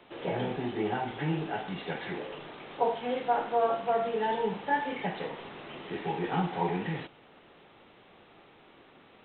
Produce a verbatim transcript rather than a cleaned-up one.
Kan du inte det han vill att vi ska tro? Okej, vad, vad, vad vill han inte att vi ska tro? Det får vi antagligen det.